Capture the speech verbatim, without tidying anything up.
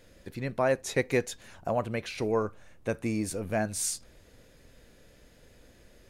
If you didn't buy a ticket, I want to make sure that these events